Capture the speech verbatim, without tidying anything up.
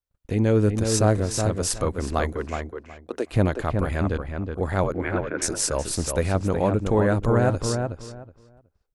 They know that the sagas have a spoken language, but they cannot comprehend it or how it manifests itself since they have no auditory apparatus.